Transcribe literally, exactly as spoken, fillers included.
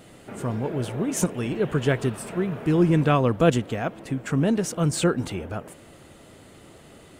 From what was recently a projected three billion dollars budget gap to tremendous uncertainty about